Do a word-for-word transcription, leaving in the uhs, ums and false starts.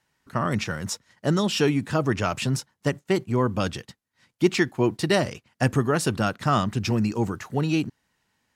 car insurance, and they'll show you coverage options that fit your budget. Get your quote today at Progressive dot com to join the over twenty-eight